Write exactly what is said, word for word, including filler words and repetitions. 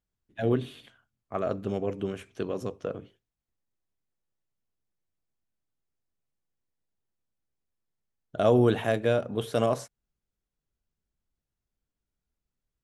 حاول، على قد ما برضو مش بتبقى ظابطة قوي. اول حاجة بص انا اصلا.